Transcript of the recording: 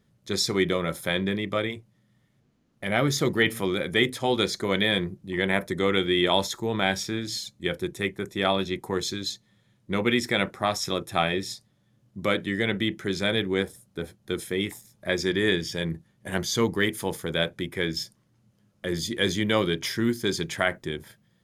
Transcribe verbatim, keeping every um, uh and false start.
just so we don't offend anybody. And I was so grateful that they told us going in, you're going to have to go to the all school masses. You have to take the theology courses. Nobody's going to proselytize, but you're going to be presented with the, the faith as it is. And, and I'm so grateful for that because as, as you know, the truth is attractive.